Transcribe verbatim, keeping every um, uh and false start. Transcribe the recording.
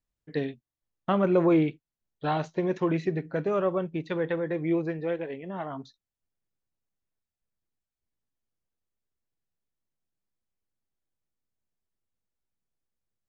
है। हाँ मतलब वही, रास्ते में थोड़ी सी दिक्कत है और अपन पीछे बैठे बैठे व्यूज एंजॉय करेंगे ना आराम से।